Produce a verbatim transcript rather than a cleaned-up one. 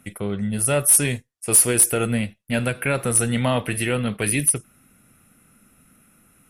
деколонизации, со своей стороны, неоднократно занимал определенную позицию